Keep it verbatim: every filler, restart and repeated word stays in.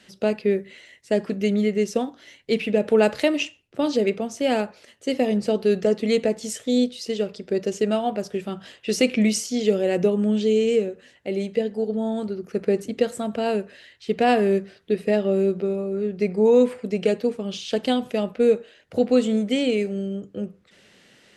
pense pas que ça coûte des milliers des cents. Et puis bah, pour l'après-midi, je pense j'avais pensé à tu sais, faire une sorte de- d'atelier pâtisserie, tu sais, genre qui peut être assez marrant parce que enfin, je sais que Lucie, genre, elle adore manger, euh, elle est hyper gourmande, donc ça peut être hyper sympa, euh, je sais pas, euh, de faire euh, bah, euh, des gaufres ou des gâteaux. Enfin, chacun fait un peu, propose une idée et on, on